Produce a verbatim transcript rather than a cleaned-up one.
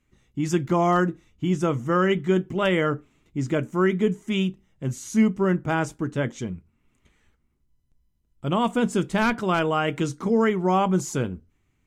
He's a guard. He's a very good player. He's got very good feet and super in pass protection. An offensive tackle I like is Corey Robinson.